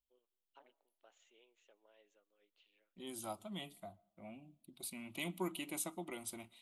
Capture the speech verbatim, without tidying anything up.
Ai, com paciência mais à noite já. Exatamente, cara. Então, tipo assim, não tem um porquê ter essa cobrança, né?